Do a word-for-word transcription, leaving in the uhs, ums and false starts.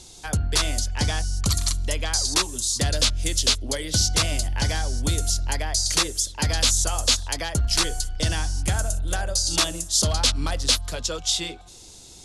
I got bands, I got, they got rulers that'll hit you where you stand. I got whips, I got clips, I got sauce, I got drip, and I got a lot of money, so I might just cut your chick.